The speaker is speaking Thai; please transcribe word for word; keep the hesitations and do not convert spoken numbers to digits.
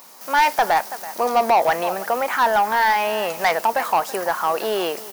ไม่แต่แบบมึงมาบอกวันนี้มันก็ไม่ทันแล้วไงไหนจะต้องไปขอคิวจากเขาอีก